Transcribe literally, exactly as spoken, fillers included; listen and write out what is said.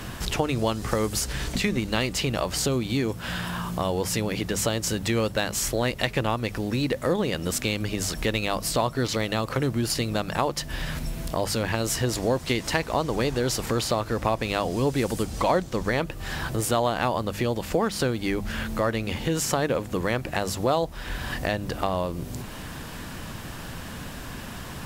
twenty-one probes to the nineteen of Soyu. Uh, we'll see what he decides to do with that slight economic lead early in this game. He's getting out Stalkers right now, chrono boosting them out. Also has his Warp Gate tech on the way. There's the first Stalker popping out. Will be able to guard the ramp. Zella out on the field for Soyu, guarding his side of the ramp as well. And um,